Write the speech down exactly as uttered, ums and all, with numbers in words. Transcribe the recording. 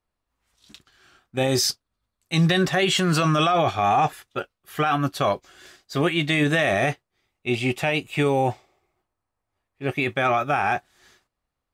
there's indentations on the lower half, but flat on the top. So what you do there is you take your, if you look at your belt like that,